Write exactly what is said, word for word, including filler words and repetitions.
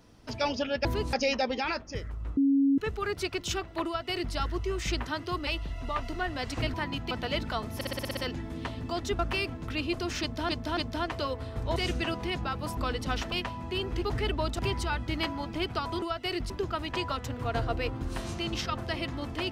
কাউন্সিলরের কাছে এই দাবি জানাচ্ছে। পরে চিকিৎসক পড়ুয়াদের যাবতীয় সিদ্ধান্ত মেয়ে বর্ধমান মেডিকেল হাসপাতালের কাউন্সিল কর্তৃপক্ষের গৃহীত সিদ্ধান্ত ওদের বিরুদ্ধে ব্যবস্থা কলেজ হাসপাতালে তিন পক্ষের বৈঠকে চার দিনের মধ্যে তদন্তের কমিটি গঠন করা হবে। তিন সপ্তাহের মধ্যে